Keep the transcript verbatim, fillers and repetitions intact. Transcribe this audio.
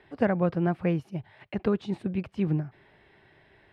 работа на фейсе. Это очень субъективно.